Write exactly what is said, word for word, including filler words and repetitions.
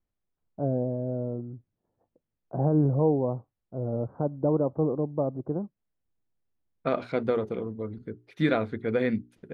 آم، هل هو آه، خد دوري ابطال اوروبا قبل كده؟ اه خد دوري ابطال اوروبا قبل كده كتير على فكره، ده هند.